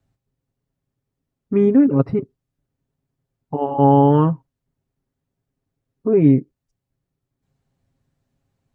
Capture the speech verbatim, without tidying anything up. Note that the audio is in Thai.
มีด้วยเหรอที่อ๋อเฮ้ย